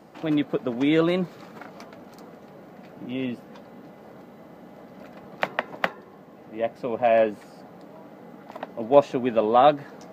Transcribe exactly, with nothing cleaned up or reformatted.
when you put the wheel in, use the axle has a washer with a lug